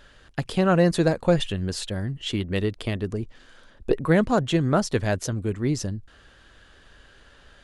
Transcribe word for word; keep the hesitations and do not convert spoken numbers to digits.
"I cannot answer that question, Miss Stern," she admitted candidly, "but Grandpa Jim must have had some good reason."